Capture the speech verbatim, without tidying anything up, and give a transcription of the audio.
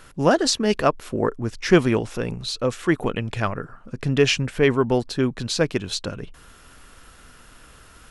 Let us make up for it with trivial things of frequent encounter, a condition favorable to consecutive study.